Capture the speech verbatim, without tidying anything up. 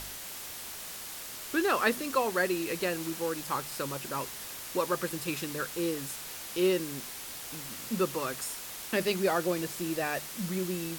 But no, I think already, again, we've already talked so much about what representation there is in the books. I think we are going to see that really